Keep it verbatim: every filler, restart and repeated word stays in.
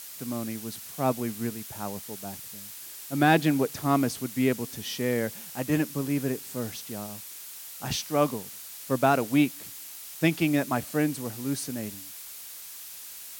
testimony was probably really powerful back then. Imagine what Thomas would be able to share. I didn't believe it at first, y'all. I struggled for about a week thinking that my friends were hallucinating.